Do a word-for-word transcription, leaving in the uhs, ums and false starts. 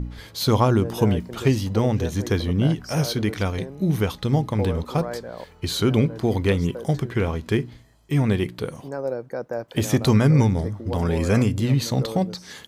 sera le premier président des États-Unis à se déclarer ouvertement comme démocrate, et ce donc pour gagner en popularité et en électeurs. Et c'est au même moment, dans les années mille huit cent trente,